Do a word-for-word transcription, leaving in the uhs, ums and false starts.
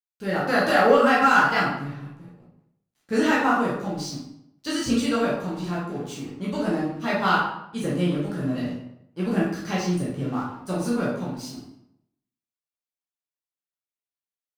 对啊，对啊，对啊，我很害怕这样。可是害怕会有空隙，就是情绪都会有空隙，它会过去。你不可能害怕一整天，也不可能嘞，也不可能开心一整天嘛，总是会有空隙。